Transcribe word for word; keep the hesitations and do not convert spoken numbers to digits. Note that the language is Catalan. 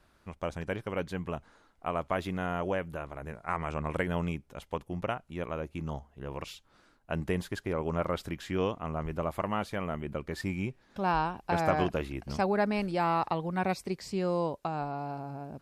els parasanitaris que, per exemple, a la pàgina web d'Amazon al Regne Unit es pot comprar i la d'aquí no. I llavors entens que és que hi ha alguna restricció en l'àmbit de la farmàcia, en l'àmbit del que sigui, Clar, que està protegit. No? Segurament hi ha alguna restricció eh,